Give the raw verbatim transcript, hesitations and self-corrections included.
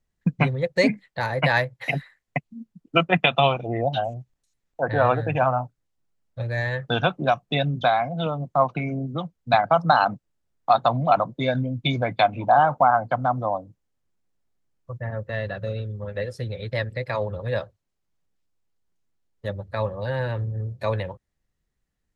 Gì mà nhất tiếc, trời ơi trời. Rất tiếc cho tôi, tại vì á hả, ở chưa có rất tiếc À, cho đâu. ok. Từ thức gặp tiên dáng hương sau khi giúp nàng thoát nạn, ở sống ở động tiên nhưng khi về trần thì đã qua hàng trăm năm rồi. Ok ok, để tôi để tôi suy nghĩ thêm cái câu nữa mới được. Giờ một câu nữa, um, câu nào